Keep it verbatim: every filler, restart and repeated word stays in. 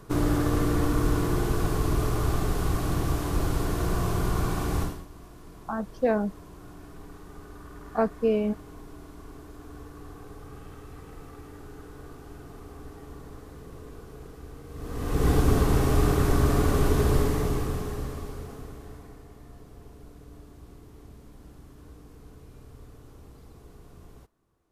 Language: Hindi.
अच्छा। ओके।